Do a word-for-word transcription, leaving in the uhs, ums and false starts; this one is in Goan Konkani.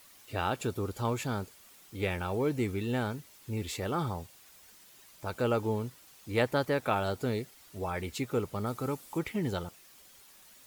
ह्या चतुर्थांशांत येणावळ देंविल्ल्यान निर्शेलां हांव. ताका लागून येता त्या काळांतय वाडीची कल्पना करप कठीण जालां.